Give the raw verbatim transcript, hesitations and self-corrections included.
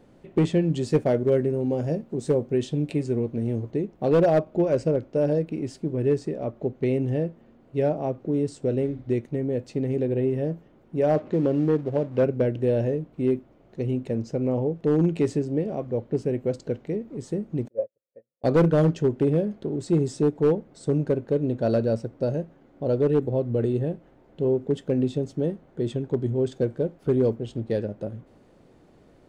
Patient जिसे fibroadenoma है उसे ऑपरेशन की ज़रूरत नहीं होती। अगर आपको ऐसा लगता है कि इसकी वजह से आपको पेन है या आपको ये स्वेलिंग देखने में अच्छी नहीं लग रही है या आपके मन में बहुत डर बैठ गया है कि ये कहीं कैंसर ना हो, तो उन केसेस में आप डॉक्टर से रिक्वेस्ट करके इसे निकलवा सकते हैं। अगर गांठ छोटी है तो उसी हिस्से को सुन कर कर निकाला जा सकता है, और अगर ये बहुत बड़ी है तो कुछ कंडीशंस में पेशेंट को बेहोश कर कर फिर ये ऑपरेशन किया जाता है।